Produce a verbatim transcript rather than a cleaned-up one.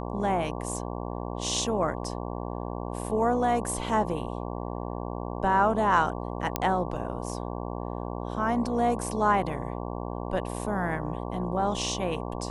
legs, short, forelegs heavy, bowed out at elbows, hind legs lighter, but firm and well-shaped.